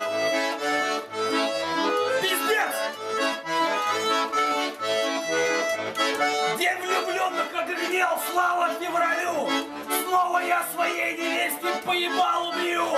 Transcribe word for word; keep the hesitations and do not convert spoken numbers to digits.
Пиздец! День влюбленных огренел, слава февралю! Снова я своей невесте поебал убью!